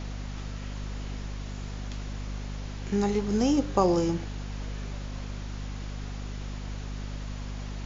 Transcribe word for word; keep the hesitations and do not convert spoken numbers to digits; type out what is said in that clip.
наливные полы